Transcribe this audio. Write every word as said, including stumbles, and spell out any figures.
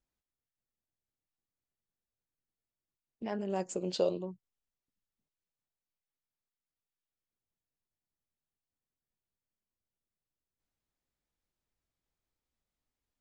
لا انا اللي هكسب ان شاء الله.